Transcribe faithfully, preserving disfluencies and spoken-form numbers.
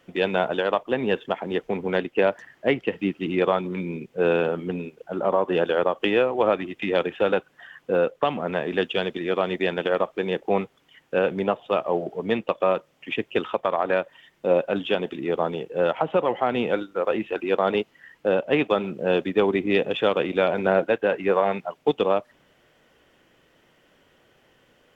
بأن العراق لن يسمح أن يكون هنالك أي تهديد لإيران من من الأراضي العراقية، وهذه فيها رسالة طمأنة إلى الجانب الإيراني بأن العراق لن يكون منصة أو منطقة تشكل خطر على الجانب الإيراني. حسن روحاني الرئيس الإيراني أيضا بدوره أشار إلى أن لدى إيران القدرة